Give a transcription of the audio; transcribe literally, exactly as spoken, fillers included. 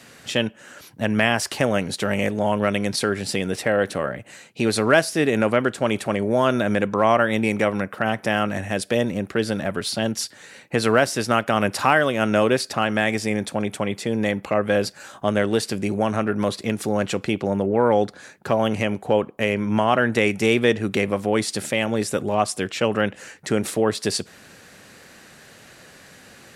and mass killings during a long-running insurgency in the territory. He was arrested in November twenty twenty-one amid a broader Indian government crackdown and has been in prison ever since. His arrest has not gone entirely unnoticed. Time magazine in twenty twenty-two named Parvez on their list of the one hundred most influential people in the world, calling him, quote, a modern-day David who gave a voice to families that lost their children to enforce discipline.